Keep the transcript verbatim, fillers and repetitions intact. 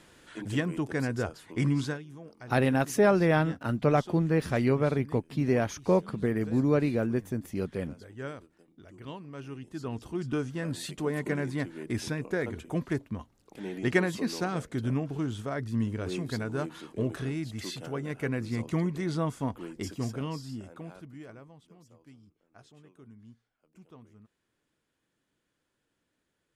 Vient au Canada et nous arrivons. Haren atzealdean antolakunde jaioberriko kide askok bere buruari galdetzen zioten. La grande majorité d'entre eux deviennent citoyens canadiens et s'intègrent complètement. Les Canadiens savent que de nombreuses vagues d'immigration au Canada ont créé des citoyens canadiens qui ont eu des enfants et qui ont grandi et contribué à l'avancement du pays, à son économie, tout en devenant